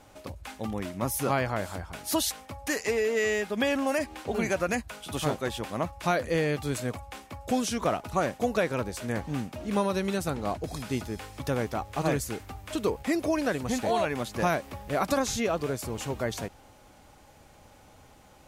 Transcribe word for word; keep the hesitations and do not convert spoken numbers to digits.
と思います。はいはいはいはい。そして、えー、とメールのね送り方ね、うん、ちょっと紹介しようかな。はい、はい、えーとですね今週から、はい、今回からですね、うん、今まで皆さんが送っていていただいたアドレス、はい、ちょっと変更になりまして変更になりまして、はい、えー、新しいアドレスを紹介したい。